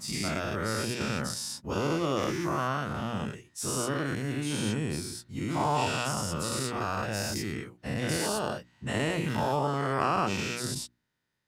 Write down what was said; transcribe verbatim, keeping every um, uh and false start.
diversions will finally solutions you cause you and what name or others.